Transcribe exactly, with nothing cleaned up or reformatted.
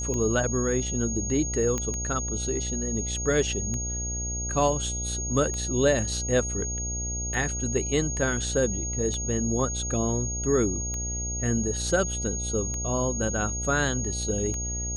For elaboration of the details of composition and expression costs much less effort after the entire subject has been once gone through, and the substance of all that I find to say